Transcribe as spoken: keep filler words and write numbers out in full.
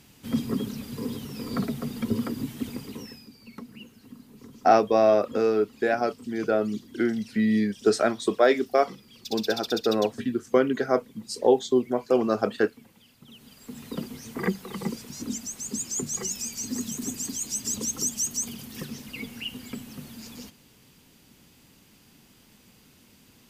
Aber äh, der hat mir dann irgendwie das einfach so beigebracht und der hat halt dann auch viele Freunde gehabt, die das auch so gemacht haben und dann habe ich halt